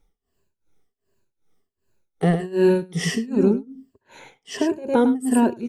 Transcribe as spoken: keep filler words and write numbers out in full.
Eee, düşünüyorum. Şöyle, ben mesela